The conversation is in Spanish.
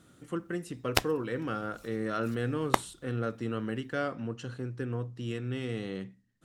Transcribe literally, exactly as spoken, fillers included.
Fue el principal problema. Eh, al menos en Latinoamérica, mucha gente no tiene